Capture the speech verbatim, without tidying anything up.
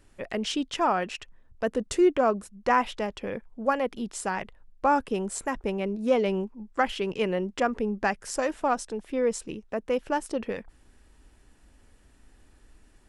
and she charged, but the two dogs dashed at her, one at each side, barking, snapping, and yelling, rushing in and jumping back so fast and furiously that they flustered her.